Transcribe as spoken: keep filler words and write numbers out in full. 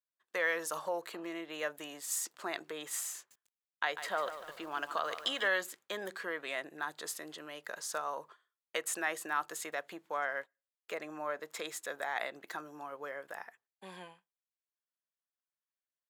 there is a whole community of these plant-based, I tell, if you want to call it, eaters in the Caribbean, not just in Jamaica. So it's nice now to see that people are getting more of the taste of that and becoming more aware of that. Mm-hmm.